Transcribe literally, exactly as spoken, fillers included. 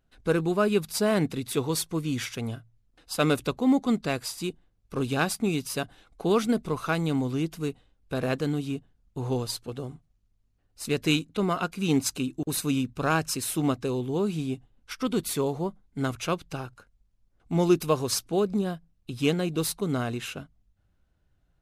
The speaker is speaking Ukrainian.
перебуває в центрі цього сповіщення. Саме в такому контексті прояснюється кожне прохання молитви, переданої Господом. Святий Тома Аквінський у своїй праці «Сума теології» щодо цього навчав так: «Молитва Господня є найдосконаліша».